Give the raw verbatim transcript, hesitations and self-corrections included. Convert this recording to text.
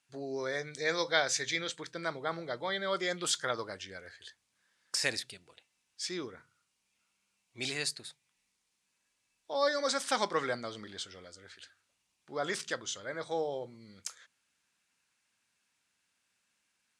που έδωκα σε εκείνους που ήρθαν να μου κάνουν κακό είναι ότι δεν τους κράτω κατζία ρε φίλε. Ξέρεις ποιοι μπορεί. Σίγουρα. Μίλησες τους. Όχι όμως δεν θα έχω πρόβλημα να τους μιλήσω κιόλας ρε φίλε. Που αλήθεια που σου αλλά έχω...